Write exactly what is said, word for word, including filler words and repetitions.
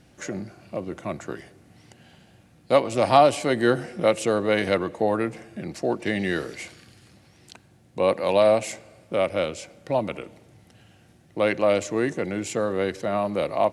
of the country. That was the highest figure that survey had recorded in fourteen years. But alas, that has plummeted. Late last week, a new survey found that